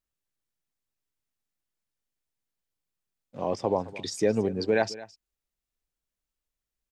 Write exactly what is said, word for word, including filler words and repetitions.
آه طبعًا، كريستيانو بالنسبة لي أحسن.